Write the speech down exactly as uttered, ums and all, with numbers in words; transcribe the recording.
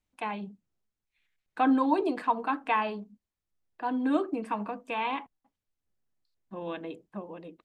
Cây. Có núi nhưng không có cây. Có nước nhưng không có cá. Thua đi, thua đi.